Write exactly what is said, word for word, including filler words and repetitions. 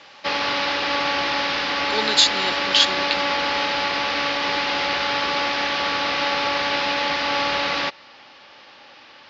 Гоночные машинки.